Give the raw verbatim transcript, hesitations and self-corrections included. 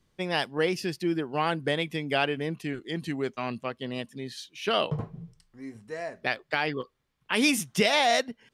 that racist dude that Ron Bennington got it into into with on fucking Anthony's show. He's dead. That guy, he's dead.